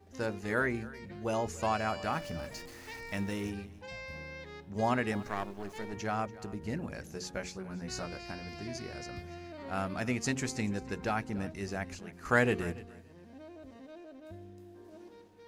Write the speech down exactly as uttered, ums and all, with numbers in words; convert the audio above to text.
a very well thought out document, and they wanted him probably for the job to begin with, especially when they saw that kind of enthusiasm. Um, I think it's interesting that the document is actually credited